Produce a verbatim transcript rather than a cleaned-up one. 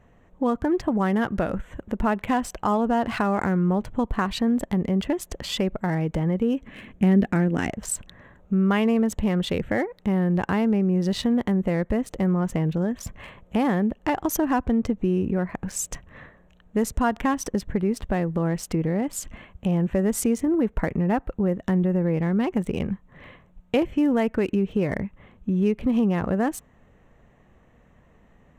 Welcome to Why Not Both, the podcast all about how our multiple passions and interests shape our identity and our lives. My name is Pam Schaefer, and I am a musician and therapist in Los Angeles, and I also happen to be your host. This podcast is produced by Laura Studeris, and for this season, we've partnered up with Under the Radar magazine. If you like what you hear, you can hang out with us